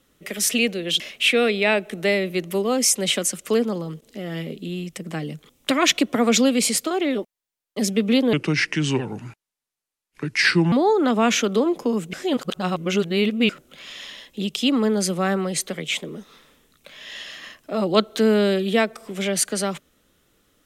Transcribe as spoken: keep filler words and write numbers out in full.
Розслідуєш, що, як, де відбулось, на що це вплинуло е, і так далі. Трошки про важливість історії з біблійної точки зору. Чому, на вашу думку, в біблії, які ми називаємо історичними? От, як вже сказав